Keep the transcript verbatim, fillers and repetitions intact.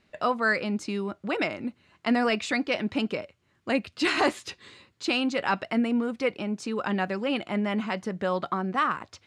over into women. And they're like, shrink it and pink it. Like, just change it up. And they moved it into another lane and then had to build on that.